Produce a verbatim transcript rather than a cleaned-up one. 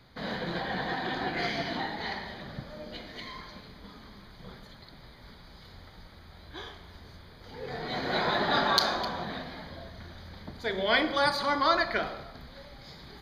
It's a wine glass harmonica.